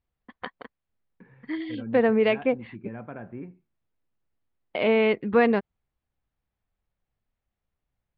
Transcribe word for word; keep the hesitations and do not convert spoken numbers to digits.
Pero ni Pero mira siquiera, que, ni siquiera para ti. eh, bueno,